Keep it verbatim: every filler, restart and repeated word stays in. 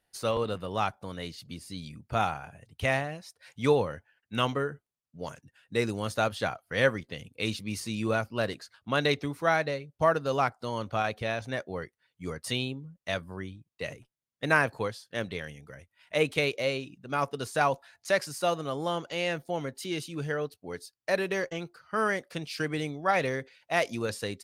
episode of the Locked On H B C U podcast, your number one daily one-stop shop for everything H B C U athletics, Monday through Friday, part of the Locked On Podcast Network, your team every day. And I, of course, am Darian Gray, a k a the Mouth of the South, Texas Southern alum and former T S U Herald Sports editor and current contributing writer at U S A